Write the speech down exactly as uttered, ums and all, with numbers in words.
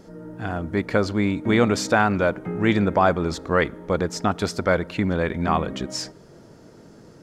uh, because we, we understand that reading the Bible is great, but it's not just about accumulating knowledge. It's